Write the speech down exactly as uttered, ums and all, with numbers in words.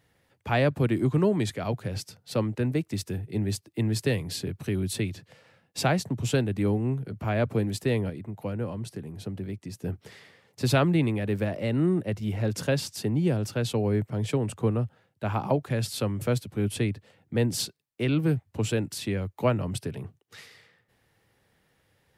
peger på det økonomiske afkast som den vigtigste investeringsprioritet. seksten procent af de unge peger på investeringer i den grønne omstilling som det vigtigste. Til sammenligning er det hver anden af de halvtreds til nioghalvtreds-årige pensionskunder, der har afkast som første prioritet, mens elleve procent siger grøn omstilling.